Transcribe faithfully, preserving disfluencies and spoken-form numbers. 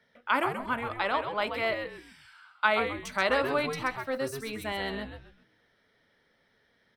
I don't, I don't want to. I don't, I don't like, like it. it. I, I try to avoid tech for this reason.